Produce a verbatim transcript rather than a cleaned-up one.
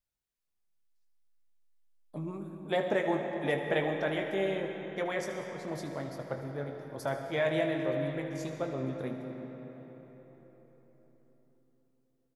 Mm, Le pregun- le preguntaría qué, qué voy a hacer los próximos cinco años a partir de ahorita. O sea, ¿qué haría en el dos mil veinticinco al dos mil treinta?